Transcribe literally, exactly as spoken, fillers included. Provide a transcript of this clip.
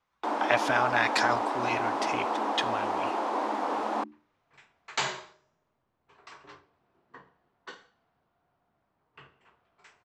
I found that calculator taped to my Wii.